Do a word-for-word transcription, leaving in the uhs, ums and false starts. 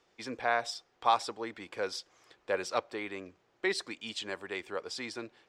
season pass, possibly, because that is updating basically each and every day throughout the season.